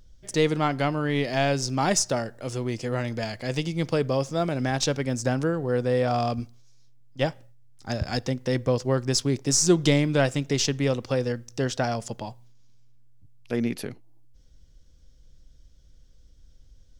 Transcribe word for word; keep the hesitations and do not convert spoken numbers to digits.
It's David Montgomery as my start of the week at running back. I think you can play both of them in a matchup against Denver where they, um, yeah, I, I think they both work this week. This is a game that I think they should be able to play their, their style of football. They need to.